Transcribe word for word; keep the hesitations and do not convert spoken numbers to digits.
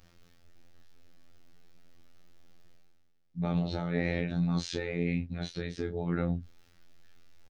Vamos a ver, no sé, no estoy seguro.